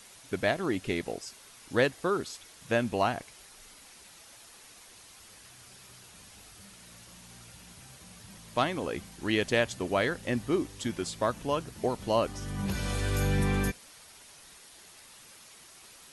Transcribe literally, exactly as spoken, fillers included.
The battery cables, red first, then black. Finally, reattach the wire and boot to the spark plug or plugs.